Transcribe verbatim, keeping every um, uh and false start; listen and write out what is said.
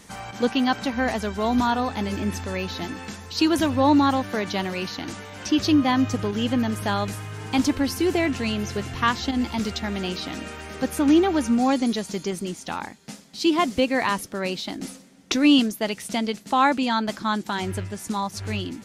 looking up to her as a role model and an inspiration. She was a role model for a generation, teaching them to believe in themselves and to pursue their dreams with passion and determination. But Selena was more than just a Disney star. She had bigger aspirations, dreams that extended far beyond the confines of the small screen.